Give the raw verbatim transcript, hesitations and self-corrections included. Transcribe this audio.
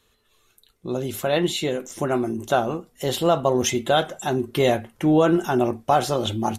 La diferència fonamental és la velocitat amb què actuen en el pas de les marxes.